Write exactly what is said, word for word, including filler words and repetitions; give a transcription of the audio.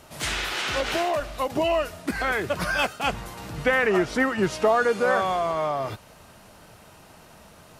Abort! Abort! Hey, Danny, you see what you started there? Uh...